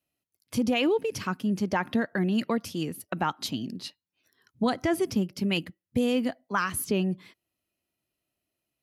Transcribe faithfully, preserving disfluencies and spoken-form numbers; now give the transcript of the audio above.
Today we'll be talking to Doctor Ernie Ortiz about change. What does it take to make big, lasting